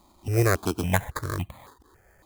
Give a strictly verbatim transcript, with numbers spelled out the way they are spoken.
Monate gemacht haben.